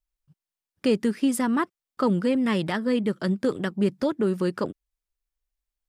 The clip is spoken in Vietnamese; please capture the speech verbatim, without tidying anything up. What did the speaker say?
Kể từ khi ra mắt, cổng game này đã gây được ấn tượng đặc biệt tốt đối với cộng